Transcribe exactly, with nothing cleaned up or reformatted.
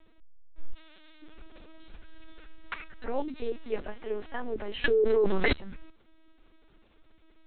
Ром десять я построил самую большую Рому восемь.